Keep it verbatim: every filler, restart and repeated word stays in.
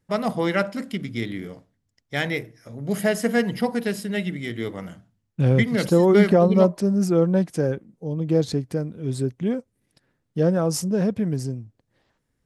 bana hoyratlık gibi geliyor. Yani bu felsefenin çok ötesine gibi geliyor bana. Evet, Bilmiyorum işte siz o ilk böyle bunu anlattığınız örnek de onu gerçekten özetliyor. Yani aslında hepimizin